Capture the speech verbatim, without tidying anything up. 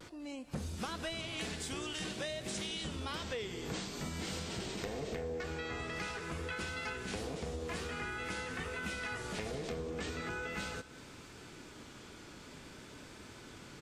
Me, my baby, true little baby, she's my baby.